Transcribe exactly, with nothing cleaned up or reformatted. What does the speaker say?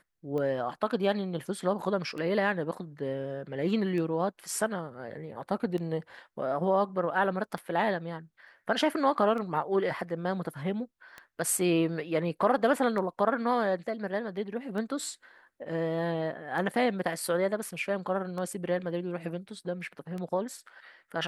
واعتقد يعني ان الفلوس اللي هو بياخدها مش قليله، يعني بياخد آه، ملايين اليوروات في السنه. يعني اعتقد ان هو اكبر واعلى مرتب في العالم يعني. فانا شايف ان هو قرار معقول الى حد ما، متفهمه. بس يعني القرار ده مثلا لو قرر ان هو ينتقل من ريال مدريد يروح يوفنتوس، آه، انا فاهم بتاع السعوديه ده، بس مش فاهم قرار ان هو يسيب ريال مدريد ويروح يوفنتوس، ده مش متفهمه خالص.